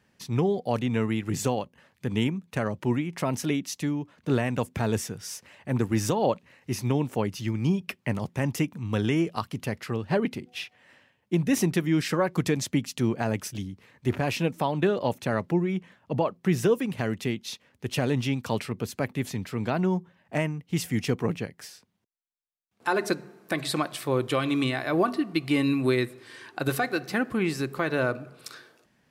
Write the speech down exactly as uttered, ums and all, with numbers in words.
It's no ordinary resort. The name Terapuri translates to the land of palaces, and the resort is known for its unique and authentic Malay architectural heritage. In this interview, Sharath Kuttan speaks to Alex Lee, the passionate founder of Terapuri, about preserving heritage, the challenging cultural perspectives in Terengganu, and his future projects. Alex, thank you so much for joining me. I want to begin with uh, the fact that Terapuri is a quite a